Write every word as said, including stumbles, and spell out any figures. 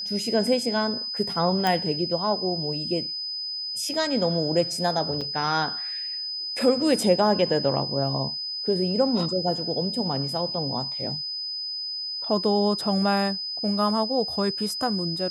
두 시간, 세 시간 그 다음날 되기도 하고 뭐 이게 시간이 너무 오래 지나다 보니까 결국에 제가 하게 되더라고요. 그래서 이런 문제 가지고 엄청 많이 싸웠던 것 같아요. 저도 정말 공감하고 거의 비슷한 문제로